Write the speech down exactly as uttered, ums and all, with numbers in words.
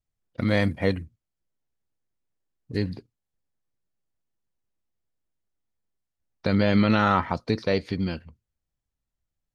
تمام، حلو. ابدأ. تمام، انا حطيت لعيب في دماغي.